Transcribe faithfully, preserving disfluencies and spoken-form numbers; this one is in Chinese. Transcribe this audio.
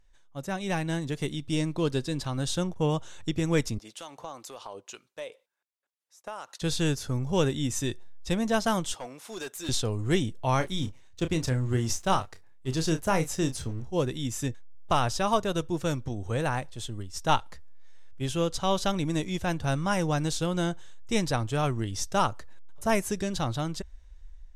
哦，这样一来呢，你就可以一边过着正常的生活，一边为紧急状况做好准备。Stock 就是存货的意思，前面加上重复的字首 re R E 就变成 restock， 也就是再次存货的意思，把消耗掉的部分补回来就是 restock。 比如说超商里面的御饭团卖完的时候呢，店长就要 restock， 再次跟厂商